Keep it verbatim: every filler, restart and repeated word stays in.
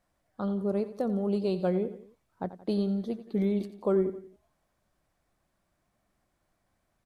அங்குரைத்த மூலிகைகள் அட்டியின்றிக் கிள்ளிக்கொள்.